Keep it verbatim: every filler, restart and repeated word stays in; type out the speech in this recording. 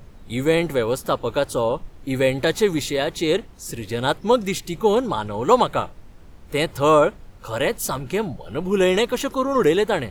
Event वेवस्थापकाचो इव्हेंटाचे विशयाचेर सृजनात्मक दिश्टिकोण मानवलो म्हाका. तें थळ खरेंच सामकें मनभुलयणें कशें करून उडयलें ताणें.